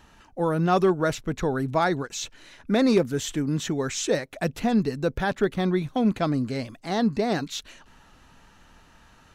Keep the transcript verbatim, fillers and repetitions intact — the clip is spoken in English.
or another respiratory virus. Many of the students who are sick attended the Patrick Henry homecoming game and dance